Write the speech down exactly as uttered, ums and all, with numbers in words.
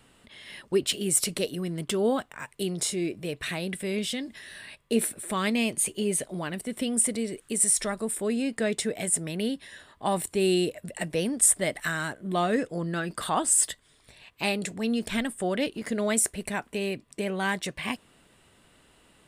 which is to get you in the door into their paid version. If finance is one of the things that is a struggle for you, go to as many of the events that are low or no cost. And when you can afford it, you can always pick up their, their larger pack.